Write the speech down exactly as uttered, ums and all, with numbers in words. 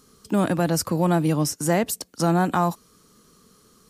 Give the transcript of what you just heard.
Nicht nur über das Coronavirus selbst, sondern auch